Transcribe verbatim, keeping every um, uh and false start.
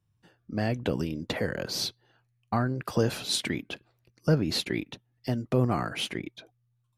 Magdalene Terrace, Arncliffe Street, Levey Street and Bonar Street.